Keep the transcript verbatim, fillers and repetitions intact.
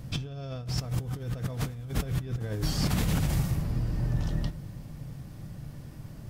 Já sacou que eu ia atacar o canhão e tá aqui atrás.